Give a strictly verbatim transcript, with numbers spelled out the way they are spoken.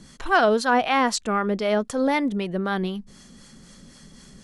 Suppose I asked Armadale to lend me the money.